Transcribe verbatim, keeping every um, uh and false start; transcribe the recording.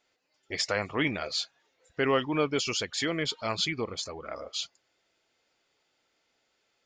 Está en ruinas, pero algunas de sus secciones han sido restauradas.